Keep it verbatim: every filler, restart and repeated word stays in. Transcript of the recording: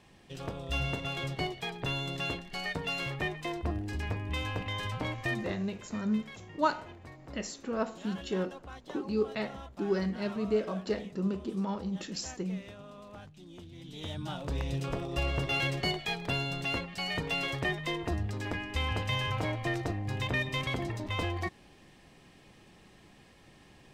Then next one, what extra feature could you add to an everyday object to make it more interesting?